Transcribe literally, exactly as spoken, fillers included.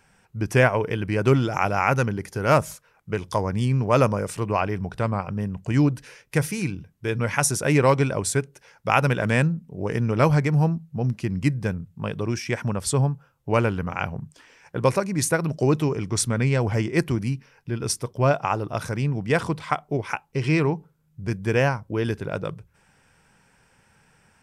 بتاعه اللي بيدل على عدم الاكتراث بالقوانين ولا ما يفرضه عليه المجتمع من قيود، كفيل بأنه يحسس أي راجل أو ست بعدم الأمان، وإنه لو هاجمهم ممكن جدا ما يقدروش يحموا نفسهم ولا اللي معاهم. البلطجي بيستخدم قوته الجسمانية وهيئته دي للاستقواء على الآخرين، وبياخد حقه وحق غيره بالدراع وقلة الأدب.